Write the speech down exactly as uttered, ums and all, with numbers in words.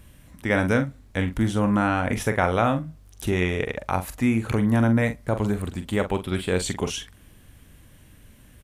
Τι κάνετε, ελπίζω να είστε καλά και αυτή η χρονιά να είναι κάπως διαφορετική από το δύο χιλιάδες είκοσι.